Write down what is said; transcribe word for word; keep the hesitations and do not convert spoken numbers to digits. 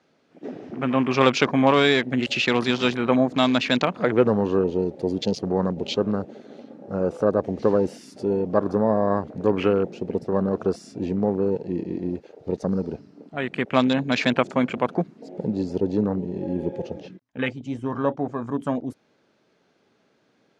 Będą dużo lepsze humory, jak będziecie się rozjeżdżać do domów na, na święta? Tak, wiadomo, że, że to zwycięstwo było nam potrzebne. Strata punktowa jest bardzo mała, dobrze przepracowany okres zimowy i, i wracamy do gry. A jakie plany na święta w Twoim przypadku? Spędzić z rodziną i, i wypocząć. Lechici z urlopów wrócą u...